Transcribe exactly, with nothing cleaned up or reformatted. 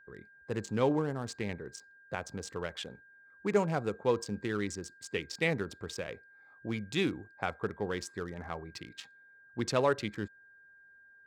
that it's nowhere in our standards, that's misdirection. We don't have the quotes and theories as state standards per se. We do have critical race theory in how we teach. We tell our teachers